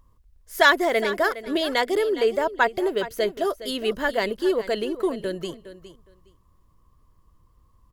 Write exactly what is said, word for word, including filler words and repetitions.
సాధారణంగా, మీ నగరం లేదా పట్టణ వెబ్సైట్లో ఈ విభాగానికి ఒక లింక్ ఉంటుంది.